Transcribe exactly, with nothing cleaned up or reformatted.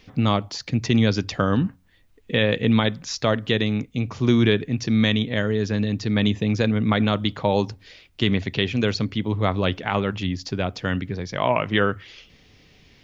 not continue as a term, uh, it might start getting included into many areas and into many things, and it might not be called gamification. There are some people who have like allergies to that term because they say, oh, if you're